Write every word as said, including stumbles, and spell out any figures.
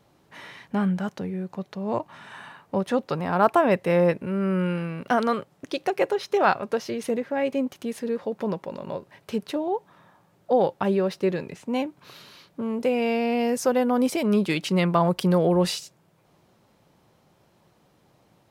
なんだということをちょっとね改めてうーんあのきっかけとしては、私セルフアイデンティティするホポノポノの手帳を愛用してるんですね。でそれのにせんにじゅういちねん版を昨日下ろし